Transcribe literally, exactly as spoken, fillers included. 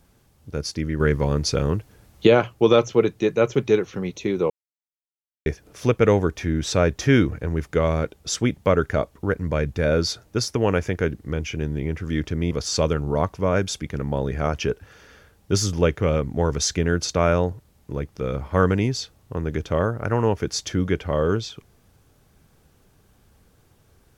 that Stevie Ray Vaughan sound. Yeah, well, that's what it did. That's what did it for me too, though. Flip it over to side two, and we've got Sweet Buttercup, written by Dez. This is the one I think I mentioned in the interview. To me, a southern rock vibe, speaking of Molly Hatchet. This is like a, more of a Skynyrd style, like the harmonies on the guitar. I don't know if it's two guitars.